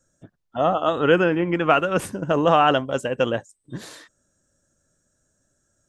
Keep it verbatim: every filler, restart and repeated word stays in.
اه اه، رضا مليون جنيه بعدها بس الله اعلم بقى ساعتها اللي هيحصل.